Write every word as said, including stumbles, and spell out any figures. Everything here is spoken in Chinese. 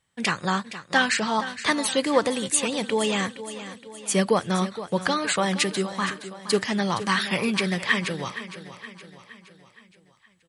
长了，到时候他们随给我的礼钱也多呀。结果呢，我刚说完这句话，就看到老爸很认真地看着我。